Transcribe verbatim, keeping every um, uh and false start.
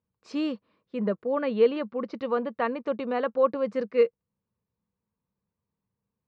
சீ, இந்த பூனை எலிய புடிச்சிட்டு வந்து தண்ணி தொட்டி மேல போட்டு வச்சிருக்கு.